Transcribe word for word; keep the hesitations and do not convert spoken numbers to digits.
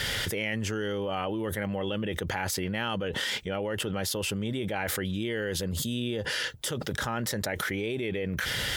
with Andrew. Uh, we work in a more limited capacity now, but you know, I worked with my social media guy for years, and he took the content I created and